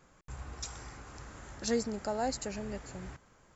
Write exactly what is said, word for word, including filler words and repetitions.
жизнь николая с чужим лицом